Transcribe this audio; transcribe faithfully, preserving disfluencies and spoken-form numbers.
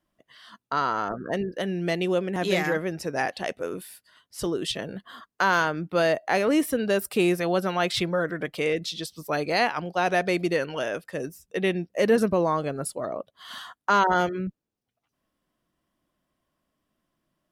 Um, and, and many women have yeah. been driven to that type of solution. Um, but at least in this case, it wasn't like she murdered a kid. She just was like, yeah, I'm glad that baby didn't live because it didn't, it doesn't belong in this world. Um,